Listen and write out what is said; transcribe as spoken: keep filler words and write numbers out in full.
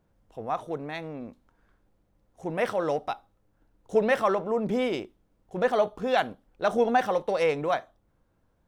ผมว่าคุณแม่งคุณไม่เคารพอ่ะคุณไม่เคารพรุ่นพี่คุณไม่เคารพเพื่อนแล้วคุณก็ไม่เคารพตัวเองด้วย